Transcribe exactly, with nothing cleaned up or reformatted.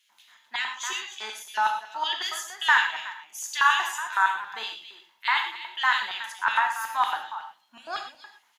Neptune is the oldest planet. Stars are big and planets are small. Moon